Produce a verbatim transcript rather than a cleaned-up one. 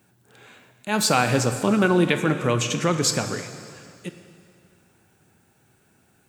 Absci has a fundamentally different approach to drug discovery.